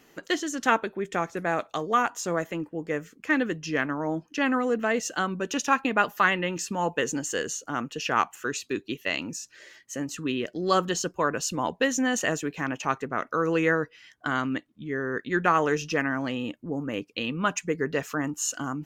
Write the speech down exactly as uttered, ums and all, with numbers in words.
But this is a topic we've talked about a lot, so I think we'll give kind of a general general advice, um, but just talking about finding small businesses um, to shop for spooky things. Since we love to support a small business, as we kind of talked about earlier, um, your your dollars generally will make a much bigger difference um,